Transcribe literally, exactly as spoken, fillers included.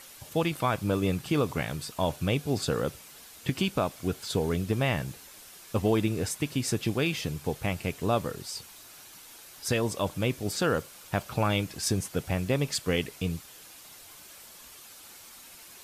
forty-five million kilograms of maple syrup to keep up with soaring demand, avoiding a sticky situation for pancake lovers. Sales of maple syrup have climbed since the pandemic spread in